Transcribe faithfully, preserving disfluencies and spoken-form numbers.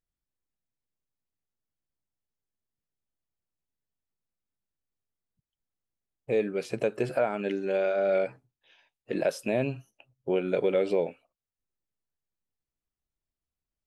حلو، بس انت بتسأل عن ال- الأسنان وال- والعظام.